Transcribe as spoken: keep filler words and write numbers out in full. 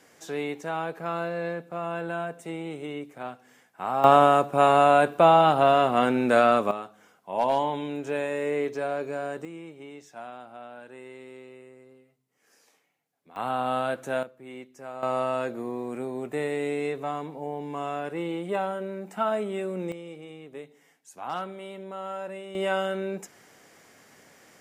Shrita Kalpalatika Apat Bandava Om Jai Jagadish Hare Mata Pita Guru Devam Umariyantayunive Swami Mariyant